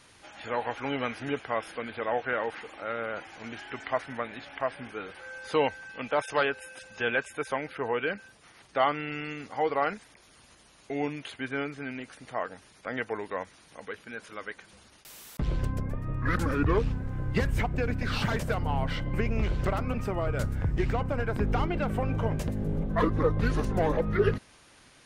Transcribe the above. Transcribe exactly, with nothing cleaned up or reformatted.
Ich rauche auf Lunge, wenn es mir passt und ich rauche auf äh, und nicht passen, wann ich passen will. So, und das war jetzt der letzte Song für heute. Dann haut rein und wir sehen uns in den nächsten Tagen. Danke, Bologa, aber ich bin jetzt wieder weg. Leben, Alter. Jetzt habt ihr richtig Scheiße am Arsch. Wegen Brand und so weiter. Ihr glaubt doch nicht, dass ihr damit davonkommt. Alter, dieses Mal habt ihr echt